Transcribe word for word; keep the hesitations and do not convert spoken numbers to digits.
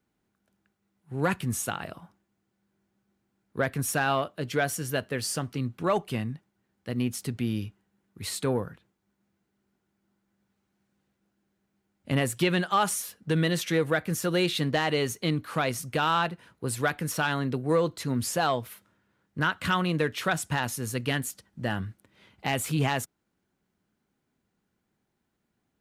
reconcile. Reconcile addresses that there's something broken that needs to be restored. And has given us the ministry of reconciliation, that is, in Christ, God was reconciling the world to himself, not counting their trespasses against them, as he has